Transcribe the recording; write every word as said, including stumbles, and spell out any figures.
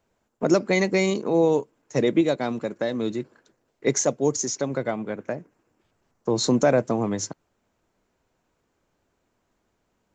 मतलब कहीं ना कहीं वो थेरेपी का काम करता है म्यूजिक, एक सपोर्ट सिस्टम का काम करता है। तो सुनता रहता हूँ हमेशा।